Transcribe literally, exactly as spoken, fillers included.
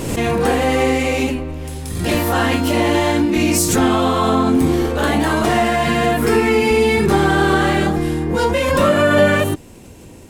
If I can be strong, I know every mile will be worth